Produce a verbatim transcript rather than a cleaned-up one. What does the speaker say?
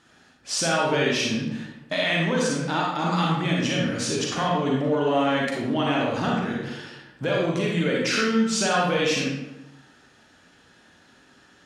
salvation. And listen, I, I'm, I'm being generous. It's probably more like one out of a hundred that will give you a true salvation